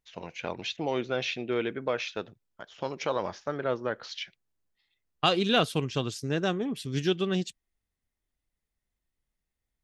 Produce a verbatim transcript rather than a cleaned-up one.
sonuç almıştım. O yüzden şimdi öyle bir başladım. Hani sonuç alamazsam biraz daha kısacağım. Ha, illa sonuç alırsın. Neden biliyor musun? Vücuduna hiç